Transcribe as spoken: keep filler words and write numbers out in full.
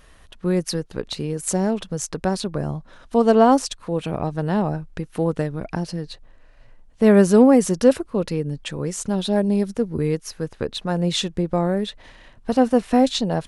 The words with which he assailed Mister Butterwell for the last quarter of an hour before they were uttered. There is always a difficulty in the choice not only of the words with which money should be borrowed, but of the fashion of